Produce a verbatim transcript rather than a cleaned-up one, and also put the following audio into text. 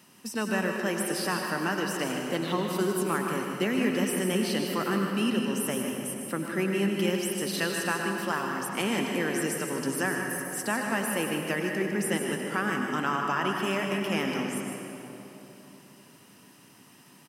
There's no better place to shop for Mother's Day than Whole Foods Market. They're your destination for unbeatable savings. From premium gifts to show-stopping flowers and irresistible desserts. Start by saving thirty-three percent with Prime on all body care and candles.